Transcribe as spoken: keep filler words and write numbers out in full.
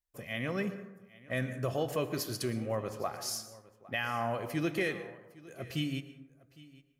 annually, and the whole focus was doing more with less. Now, if you look at a P E,